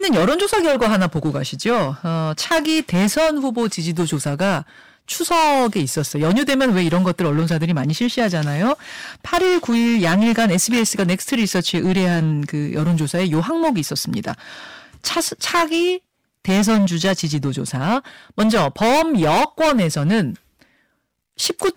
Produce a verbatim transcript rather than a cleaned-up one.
여론조사 결과 하나 보고 가시죠. 어, 차기 대선 후보 지지도 조사가 추석에 있었어요. 연휴되면 왜 이런 것들 언론사들이 많이 실시하잖아요. 팔 일, 구 일 양일간 에스비에스가 넥스트 리서치에 의뢰한 그 여론조사에 요 항목이 있었습니다. 차, 차기 대선 주자 지지도 조사. 먼저 범여권에서는 십구